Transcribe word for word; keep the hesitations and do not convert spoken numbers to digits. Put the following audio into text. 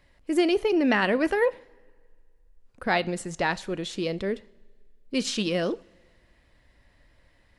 "Is anything the matter with her?" cried Missus Dashwood as she entered. "Is she ill?"